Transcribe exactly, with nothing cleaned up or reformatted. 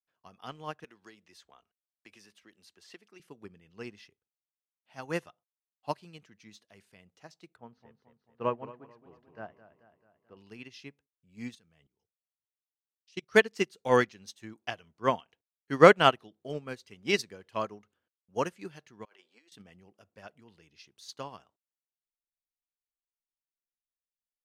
I'm unlikely to read this one because it's written specifically for women in leadership. However, Hocking introduced a fantastic concept that I want to explore today, the Leadership User Manual. She credits its origins to Adam Bryant, who wrote an article almost ten years ago titled, "What if you had to write a user manual about your leadership style?"